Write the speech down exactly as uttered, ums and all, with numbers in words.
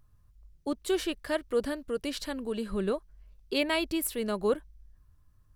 উচ্চশিক্ষার প্রধান প্রতিষ্ঠানগুলি হল এনআইটি শ্রীনগর